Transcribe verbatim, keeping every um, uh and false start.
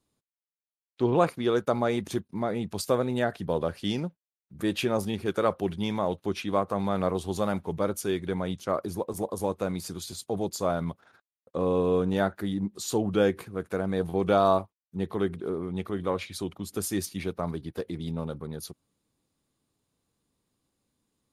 V tuhle chvíli tam mají, při, mají postavený nějaký baldachín, většina z nich je teda pod ním a odpočívá tam na rozhozeném koberci, kde mají třeba i zl, zl, zlaté mísy prostě s ovocem, uh, nějaký soudek, ve kterém je voda, několik, uh, několik dalších soudků. Jste si jistí, že tam vidíte i víno nebo něco?